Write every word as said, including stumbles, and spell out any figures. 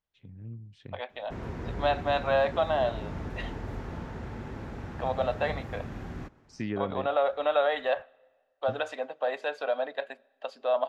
Sí, no sé. Porque al final me, me enredé con el, como con la técnica. Sí, yo Como que también. uno la, uno la ve y ya. ¿Cuál de los siguientes países de Sudamérica está está situado más